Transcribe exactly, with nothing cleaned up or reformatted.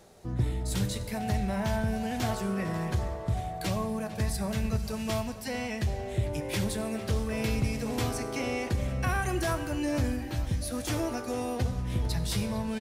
솔직한 내 마음을 놔줄래. 거울 앞에 서는 것도 머뭇대. 이 표정은 또 왜 이리도 어색해. 아름다운 건 늘 소중하고 잠시 머물